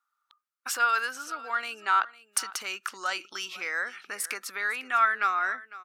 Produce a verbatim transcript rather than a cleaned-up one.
So this is a warning not to take lightly here. This gets very nar-nar.